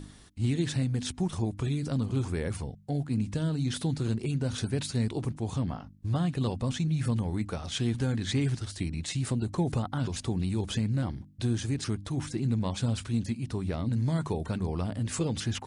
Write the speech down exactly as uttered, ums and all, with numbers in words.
Hier is hij met spoed geopereerd aan de rugwervel. Ook in Italië stond er een eendagse wedstrijd op het programma. Michael Bassini van Orica schreef daar de zeventigste editie van de Coppa Arostoni op zijn naam. De Zwitser troefde in de massasprint de Italianen Marco Canola en Francisco